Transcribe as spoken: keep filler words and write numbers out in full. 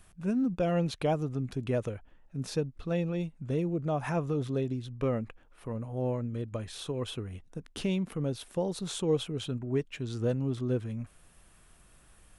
Then the barons gathered them together, and said plainly they would not have those ladies burnt for an horn made by sorcery, that came from as false a sorceress and witch as then was living.